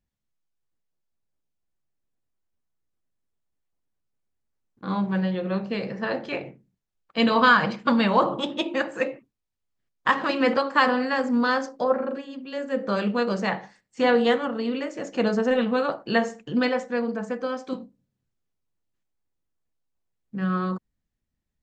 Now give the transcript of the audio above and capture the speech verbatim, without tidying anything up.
No, bueno, yo creo que, ¿sabes qué? Enojada, ya me voy. Sí. A mí me tocaron las más horribles de todo el juego. O sea, si habían horribles y asquerosas en el juego, las, me las preguntaste todas tú. No.